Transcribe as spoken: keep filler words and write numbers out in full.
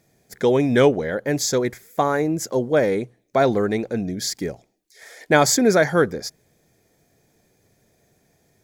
It's going nowhere, and so it finds a way by learning a new skill. Now, as soon as I heard this,